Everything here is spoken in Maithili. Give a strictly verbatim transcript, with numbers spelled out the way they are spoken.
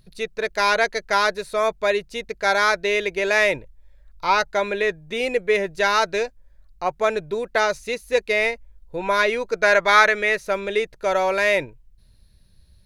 चित्रकारक काजसँ परिचित करा देल गेलनि आ कमलेद्दीन बेहजाद अपन दू टा शिष्यकेँ हुमायूँक दरबारमे सम्मिलित करओलनि।